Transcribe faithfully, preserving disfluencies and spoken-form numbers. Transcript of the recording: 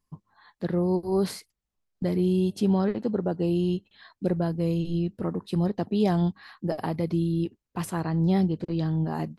Terus dari Cimory itu berbagai berbagai produk Cimory tapi yang nggak ada di pasarannya gitu, yang nggak